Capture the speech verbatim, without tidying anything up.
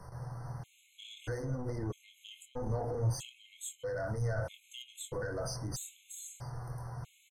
Reino Unido no consigue soberanía sobre las islas.